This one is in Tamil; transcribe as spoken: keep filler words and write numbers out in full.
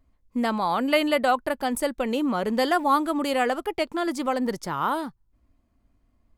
நம்ம ஆன்லைன்ல டாக்டர கன்சல்ட் பண்ணி மருந்தெல்லாம் வாங்க முடியற அளவுக்கு டெக்னாலஜி வளர்ந்துருச்சா?